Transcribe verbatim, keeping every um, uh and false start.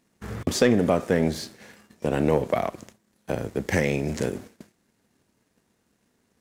I'm singing about things that I know about, uh, the pain, the